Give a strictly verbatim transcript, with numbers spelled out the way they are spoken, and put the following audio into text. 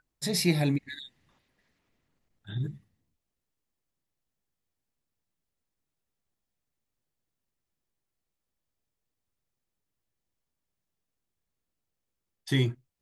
No sé si es Almirante. Sí.